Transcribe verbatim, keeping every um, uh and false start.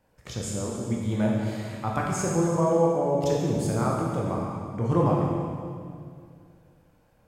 křesel, uvidíme. A taky se bojovalo o třetinu senátu, to má dohromady